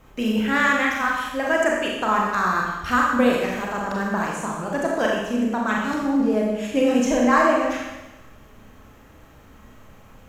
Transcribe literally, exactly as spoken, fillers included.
ตีห้านะคะแล้วก็จะปิดตอนอ่าพักเบรกนะคะตอนประมาณบ่ายสองแล้วก็จะเปิดอีกทีนึงประมาณห้าโมงเย็นยังไงเชิญได้เลยนะคะ